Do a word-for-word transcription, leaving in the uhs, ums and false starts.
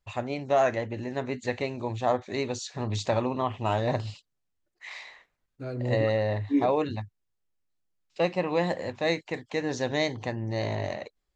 حنين بقى جايبين لنا بيتزا كينج ومش عارف ايه، بس كانوا بيشتغلونا واحنا عيال. لا الموضوع أه كبير. هقول لك. فاكر وه... فاكر كده زمان كان آه،